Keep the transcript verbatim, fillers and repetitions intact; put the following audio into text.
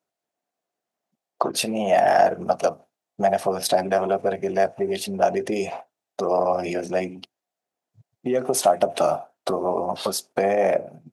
कुछ नहीं यार, मतलब मैंने फुल स्टैक डेवलपर के लिए एप्लीकेशन डाली थी। तो ही वाज लाइक, ये कोई स्टार्टअप था, तो उस पे